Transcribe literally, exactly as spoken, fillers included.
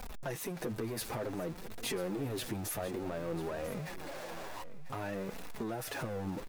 I think the biggest part of my journey has been finding my own way. I left home